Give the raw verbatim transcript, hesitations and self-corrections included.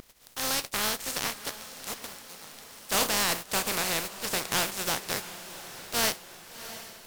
I like Alex's acting. So bad talking about him, just saying Alex's actor. But